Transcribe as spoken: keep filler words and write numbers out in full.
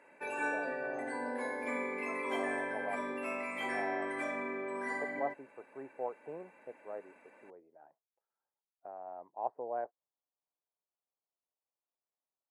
Hits lefties for three fourteen, hits righties for two eighty-nine. Um, also last